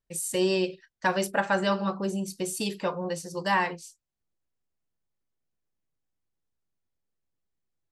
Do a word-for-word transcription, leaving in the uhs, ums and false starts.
conhecer, talvez para fazer alguma coisa em específico em algum desses lugares?